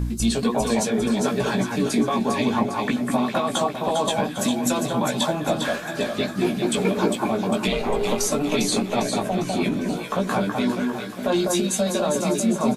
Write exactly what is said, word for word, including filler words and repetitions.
指出咗國際社會面臨一系列挑戰，包括氣候變化加速、多場戰爭同埋衝突，日益嚴重嘅貧困嘅新技術帶來風險。佢強調，第二次世界大戰之後，